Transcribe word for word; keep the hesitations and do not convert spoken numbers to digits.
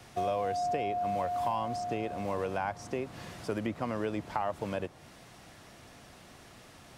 lower state, a more calm state, a more relaxed state. So they become a really powerful meditation.